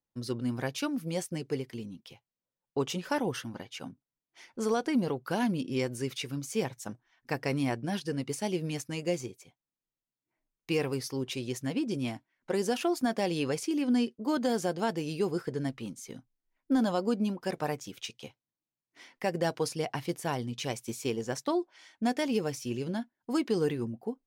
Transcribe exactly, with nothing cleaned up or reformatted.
зубным врачом в местной поликлинике. Очень хорошим врачом. Золотыми руками и отзывчивым сердцем, как они однажды написали в местной газете. Первый случай ясновидения произошел с Натальей Васильевной года за два до ее выхода на пенсию, на новогоднем корпоративчике. Когда после официальной части сели за стол, Наталья Васильевна выпила рюмку,